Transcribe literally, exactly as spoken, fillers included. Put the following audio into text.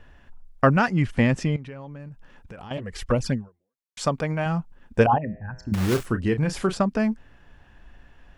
Are not you fancying, gentlemen, that I am expressing remorse for something now? That I am asking your forgiveness for something?